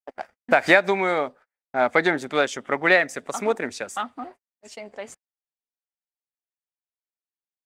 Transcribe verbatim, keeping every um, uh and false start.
Так, я думаю, пойдемте туда еще прогуляемся, посмотрим ага. сейчас. Ага. Очень красиво.